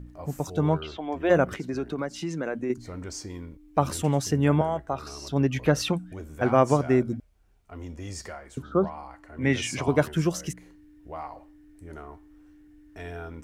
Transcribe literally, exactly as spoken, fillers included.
comportements qui sont mauvais, elle a pris des automatismes, elle a des par son enseignement, par son éducation, elle va avoir des des quelque chose, mais je je regarde toujours ce qui s wow, you know? And